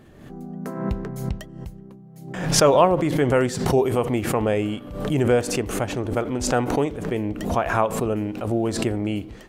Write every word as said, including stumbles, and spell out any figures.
So R R B has been very supportive of me from a university and professional development standpoint. They've been quite helpful and have always given me